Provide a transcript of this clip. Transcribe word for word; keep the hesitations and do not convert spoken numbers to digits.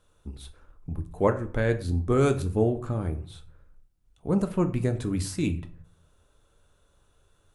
with quadrupeds and birds of all kinds. When the flood began to recede,